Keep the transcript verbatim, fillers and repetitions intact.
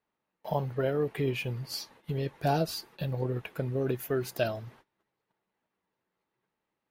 On rare occasions, he may pass in order to convert a first down.